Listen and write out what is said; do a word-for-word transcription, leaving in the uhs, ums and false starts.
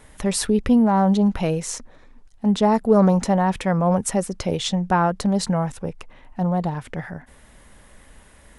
her sweeping, lounging pace, and Jack Wilmington, after a moment's hesitation, bowed to Miss Northwick and went after her.